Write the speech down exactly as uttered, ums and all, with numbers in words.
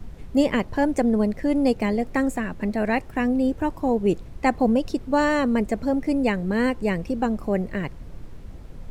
นี่อาจเพิ่มจำนวนขึ้นในการเลือกตั้งสหพันธรัฐครั้งนี้เพราะโควิดแต่ผมไม่คิดว่ามันจะเพิ่มขึ้นอย่างมากอย่างที่บางคนอาจ